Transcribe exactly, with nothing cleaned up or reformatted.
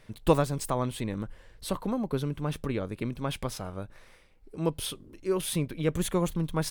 toda a gente está lá no cinema. Só que como é uma coisa muito mais periódica e muito mais passada, uma pessoa, eu sinto, e é por isso que eu gosto muito mais